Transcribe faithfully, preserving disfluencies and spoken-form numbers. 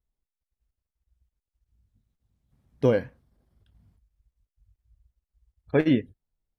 对，可以。